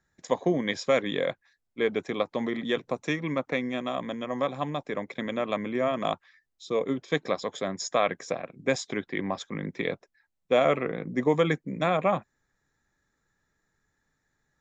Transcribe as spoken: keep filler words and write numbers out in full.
situation i Sverige ledde till att de vill hjälpa till med pengarna, men när de väl hamnat i de kriminella miljöerna så utvecklas också en stark så här, destruktiv maskulinitet där det går väldigt nära